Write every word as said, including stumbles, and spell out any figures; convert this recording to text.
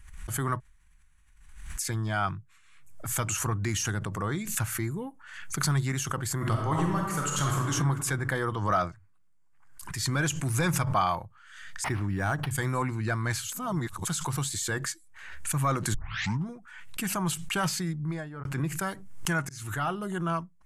θα φύγω από τις εννιά, θα τους φροντίσω για το πρωί, θα φύγω, θα ξαναγυρίσω κάποια στιγμή το απόγευμα και θα τους ξαναφροντίσω μέχρι τις έντεκα η ώρα το βράδυ. Τις ημέρες που δεν θα πάω στη δουλειά και θα είναι όλη η δουλειά μέσα στο θάμι, θα σηκωθώ στις έξι, θα βάλω τις μου και θα μας πιάσει μία η ώρα τη νύχτα και να τις βγάλω για να